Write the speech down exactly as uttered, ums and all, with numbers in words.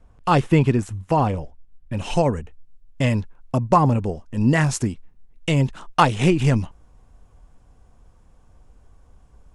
I think it is vile and horrid and abominable and nasty, and I hate him.